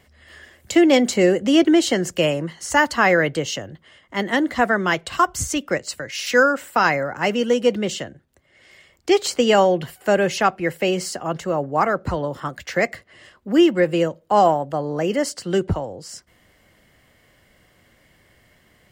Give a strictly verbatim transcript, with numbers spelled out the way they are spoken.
Tune into The Admissions Game, Satire Edition, and uncover my top secrets for surefire Ivy League admission. Ditch the old Photoshop your face onto a water polo hunk trick. We reveal all the latest loopholes.